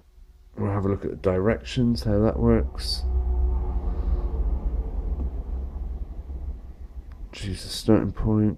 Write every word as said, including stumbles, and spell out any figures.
We'll have a look at the directions, how that works. Choose a starting point.